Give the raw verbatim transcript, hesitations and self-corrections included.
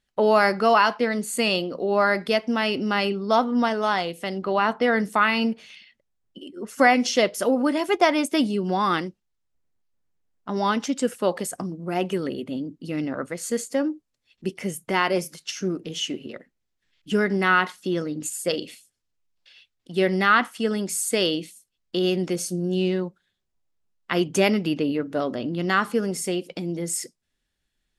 or go out there and sing, or get my my love of my life and go out there and find friendships, or whatever that is that you want, I want you to focus on regulating your nervous system, because that is the true issue here. You're not feeling safe. You're not feeling safe in this new identity that you're building. You're not feeling safe in this